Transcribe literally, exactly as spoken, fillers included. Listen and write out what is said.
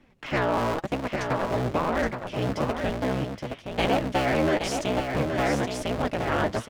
how how Bard came to the kingdom, and it very much seemed, very much seemed like an odd